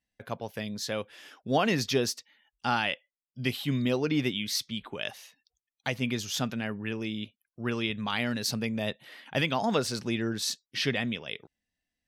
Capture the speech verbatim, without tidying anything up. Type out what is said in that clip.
a couple things. So one is just uh, the humility that you speak with, I think is something I really, really admire, and is something that I think all of us as leaders should emulate.